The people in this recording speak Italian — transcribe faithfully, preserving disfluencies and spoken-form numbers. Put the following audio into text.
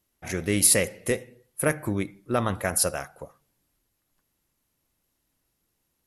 dei sette, fra cui la mancanza d'acqua.